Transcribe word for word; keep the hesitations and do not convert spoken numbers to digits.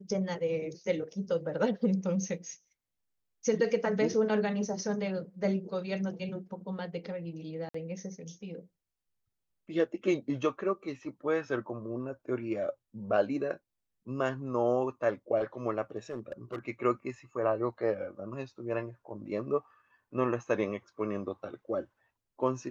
llena de, de loquitos, ¿verdad? Entonces, siento que tal vez una organización de, del gobierno tiene un poco más de credibilidad en ese sentido. Fíjate que yo creo que sí puede ser como una teoría válida, más no tal cual como la presentan, porque creo que si fuera algo que de verdad nos estuvieran escondiendo, no lo estarían exponiendo tal cual.